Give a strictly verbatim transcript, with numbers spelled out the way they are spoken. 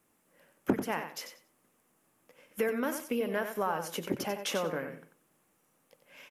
Protect. There must be enough laws to protect children.